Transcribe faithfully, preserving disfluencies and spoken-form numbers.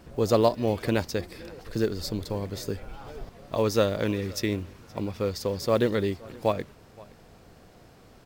was a lot more kinetic because it was a summer tour, obviously. I was uh, only eighteen on my first tour, so I didn't really quite